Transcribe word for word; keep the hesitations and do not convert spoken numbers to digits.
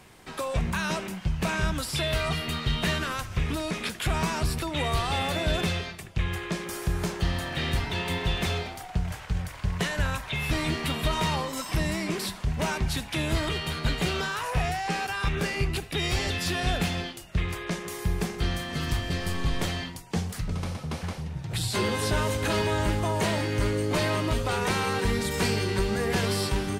Go out by myself and I look across the water, and I think of all the things what you do, and in my head I make a picture. 'Cause since I've come on home, well, my body's been a mess.